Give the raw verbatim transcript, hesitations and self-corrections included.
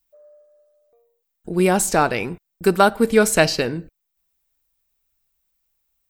We are starting. Good luck with your session.